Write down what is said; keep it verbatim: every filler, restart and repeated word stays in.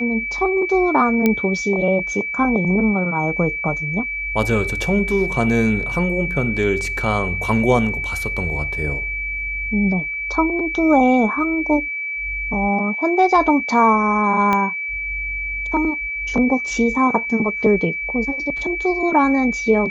저는 청두라는 도시에 직항이 있는 걸로 알고 있거든요. 맞아요. 저 청두 가는 항공편들 직항 광고하는 거 봤었던 것 같아요. 네. 청두에 한국, 어, 현대자동차 청, 중국 지사 같은 것들도 있고, 사실 청두라는 지역